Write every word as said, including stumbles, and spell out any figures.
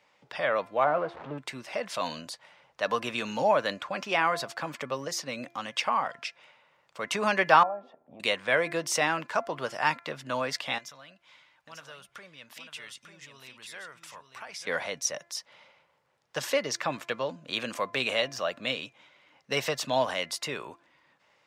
A pair of wireless Bluetooth headphones that will give you more than twenty hours of comfortable listening on a charge. For two hundred dollars, you get very good sound coupled with active noise canceling, one of those premium features usually reserved for pricier headsets. The fit is comfortable, even for big heads like me. They fit small heads, too.